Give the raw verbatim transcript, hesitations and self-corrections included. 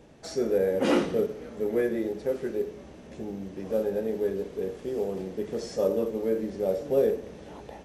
So there, but the way they interpret it can be done in any way that they feel, and because I love the way these guys play,